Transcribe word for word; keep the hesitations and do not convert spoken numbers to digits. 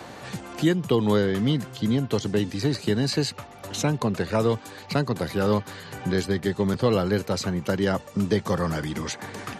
ciento nueve mil quinientos veintiséis jienenses se han contagiado, se han contagiado desde que comenzó la alerta sanitaria de coronavirus.